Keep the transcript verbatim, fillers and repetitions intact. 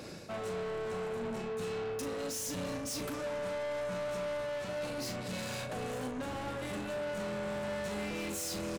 Disintegrate, annihilate.